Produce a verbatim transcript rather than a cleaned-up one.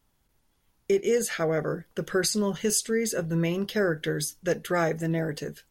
It is, however, the personal histories of the main characters that drive the narrative.